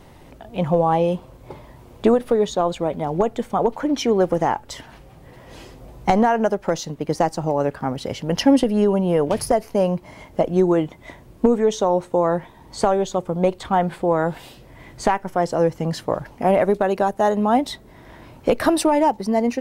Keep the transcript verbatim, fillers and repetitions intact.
in Hawaii. Do it for yourselves right now. What define, what couldn't you live without? And not another person, because that's a whole other conversation. But in terms of you and you, what's that thing that you would move your soul for, sell yourself for, make time for, sacrifice other things for? Everybody got that in mind? It comes right up. Isn't that interesting?